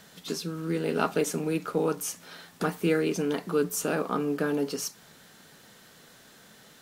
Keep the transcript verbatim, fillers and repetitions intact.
which is really lovely, some weird chords. My theory isn't that good, so I'm going to just